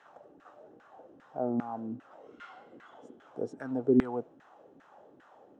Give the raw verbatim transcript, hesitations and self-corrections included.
Um, let's end the video with